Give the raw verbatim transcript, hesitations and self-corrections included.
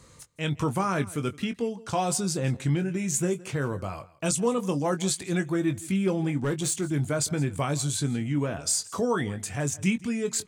and provide for the people, causes, and communities they care about. As one of the largest integrated fee-only registered investment advisors in the U S, Corient has deeply experienced